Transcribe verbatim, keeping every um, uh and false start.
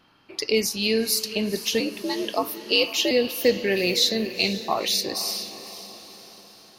It is used in the treatment of atrial fibrillation in horses.